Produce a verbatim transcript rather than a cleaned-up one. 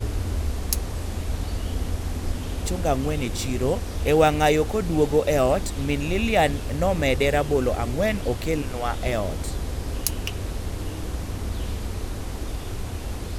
Tung ang'wen e chiro. E wang'ayo koduogo e ot, min Lilian nomede rabolo ang'wen okelnwa e ot.